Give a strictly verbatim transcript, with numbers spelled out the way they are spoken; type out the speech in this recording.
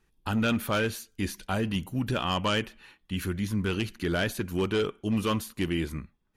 Andernfalls ist all die gute Arbeit, die für diesen Bericht geleistet wurde, umsonst gewesen.